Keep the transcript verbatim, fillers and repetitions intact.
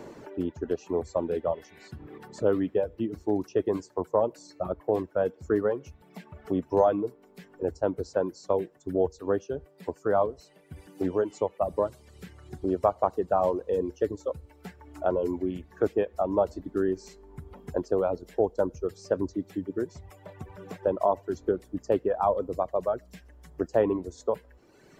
the traditional Sunday garnishes. So we get beautiful chickens from France that are corn-fed free range. We brine them in a ten percent salt to water ratio for three hours. We rinse off that brine. We evac it down in chicken stock, and then we cook it at ninety degrees until it has a core temperature of seventy-two degrees. Then after it's cooked, we take it out of the vapa bag, retaining the stock.